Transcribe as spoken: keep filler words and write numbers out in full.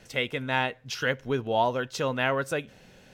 taken that trip with Waller till now where it's like,